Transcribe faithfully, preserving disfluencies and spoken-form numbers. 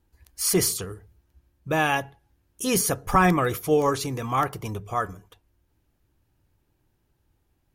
sister, but is a primary force in the marketing department.